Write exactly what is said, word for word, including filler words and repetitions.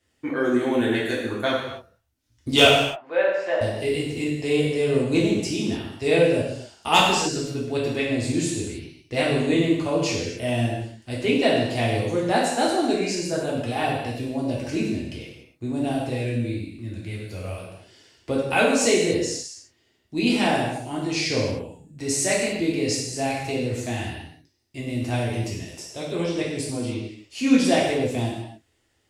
early on and they couldn't recover. Yeah, well said. It it it they they're a winning team now. They're the opposite of the what the Bengals used to be. They have a winning culture, and I think that will carry over. That's that's one of the reasons that I'm glad that we won that Cleveland game. We went out there and we you know gave it a rod. But I would say this: we have on the show the second biggest Zach Taylor fan in the entire internet. doctor Hoshidek Mismoji, huge Zach Taylor fan.